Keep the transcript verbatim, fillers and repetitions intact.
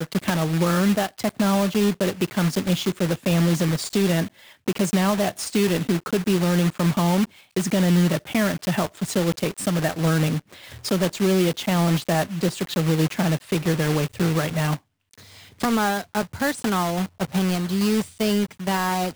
to kind of learn that technology, but it becomes an issue for the families and the student, because now that student who could be learning from home is going to need a parent to help facilitate some of that learning. So that's really a challenge that districts are really trying to figure their way through right now. From a, a personal opinion, do you think that